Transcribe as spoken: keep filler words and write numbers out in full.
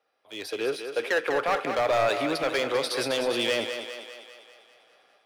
Obvious it is. The character we're talking about, uh, he was an evangelist. His name was Evan.